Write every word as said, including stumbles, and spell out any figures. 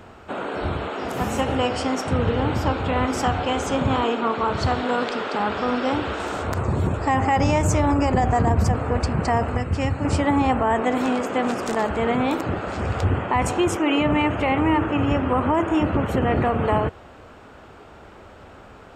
अक्षर collection studio. सब friends सब कैसे हैं? आई होप आप सब लोग ठीक ठाक होंगे, खैर खैरियत से होंगे। अल्लाह ताला आप सबको ठीक ठाक रखे, खुश रहें, आबाद रहें, इस तरह मुस्कुराते रहें। आज की इस वीडियो में फ्रेंड में आपके लिए बहुत ही खूबसूरत टॉप ब्लाउज